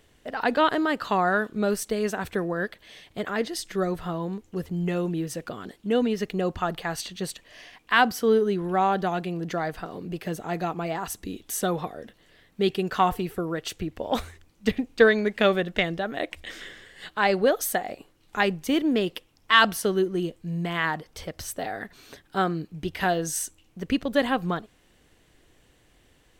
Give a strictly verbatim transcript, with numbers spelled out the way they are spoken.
I got in my car most days after work and I just drove home with no music on. No music, no podcast, just absolutely raw dogging the drive home because I got my ass beat so hard making coffee for rich people during the COVID pandemic. I will say I did make absolutely mad tips there um, because the people did have money.